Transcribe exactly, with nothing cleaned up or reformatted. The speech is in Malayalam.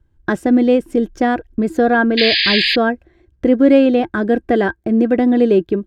അസമിലെ സിൽച്ചാർ, മിസോറാമിലെ ഐസ്വാൾ, ത്രിപുരയിലെ അഗർത്തല എന്നിവിടങ്ങളിലേക്കും